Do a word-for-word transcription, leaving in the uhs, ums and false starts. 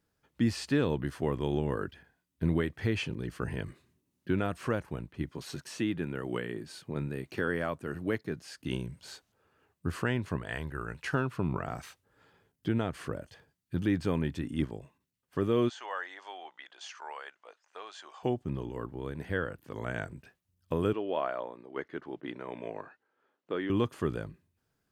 Be still before the Lord, and wait patiently for him. Do not fret when people succeed in their ways, when they carry out their wicked schemes. Refrain from anger and turn from wrath. Do not fret. It leads only to evil. For those who are evil will be destroyed, but those who hope in the Lord will inherit the land. A little while, and the wicked will be no more, though you look for them.